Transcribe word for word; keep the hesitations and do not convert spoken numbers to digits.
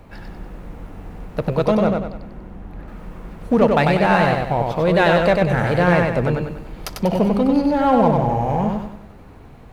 แต่ผมก็ต้องแบบพูดออกไปให้ได้บอกเขาให้ได้แล้วแก้ปัญหาให้ได้แต่มันบางคนมันก็งี่เง่าอ่ะหมอ